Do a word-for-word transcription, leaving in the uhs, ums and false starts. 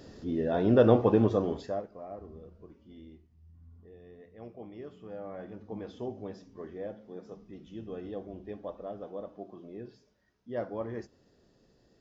que ainda não podemos anunciar, claro, porque é, é um começo, é, a gente começou com esse projeto, com esse pedido aí algum tempo atrás, agora há poucos meses, e agora já